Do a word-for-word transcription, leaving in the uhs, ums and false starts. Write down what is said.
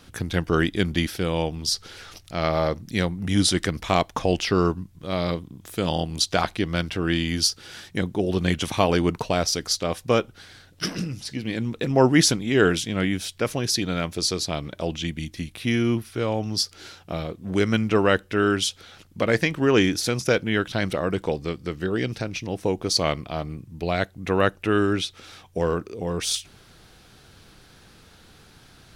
contemporary indie films, uh, you know, music and pop culture uh, films, documentaries, you know, golden age of Hollywood classic stuff. But excuse me, in, in more recent years, you know, you've definitely seen an emphasis on L G B T Q films, uh, women directors. But I think really since that New York Times article, the, the very intentional focus on, on black directors or or